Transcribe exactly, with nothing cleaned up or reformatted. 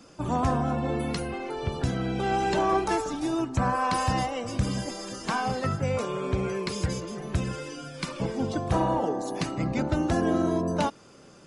On this Yuletide holiday, won't you pause and give a little thought?